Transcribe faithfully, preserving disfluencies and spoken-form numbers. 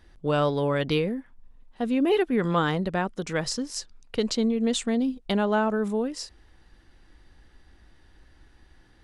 "Well, Laura dear, have you made up your mind about the dresses?" continued Miss Rennie in a louder voice.